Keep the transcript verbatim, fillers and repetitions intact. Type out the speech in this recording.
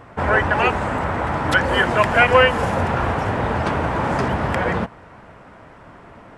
Brake him up. Let's see him stop pedaling.